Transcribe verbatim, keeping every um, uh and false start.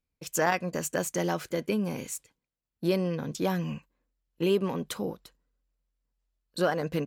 nicht sagen, dass das der Lauf der Dinge ist. Yin und Yang, Leben und Tod. So einem Pin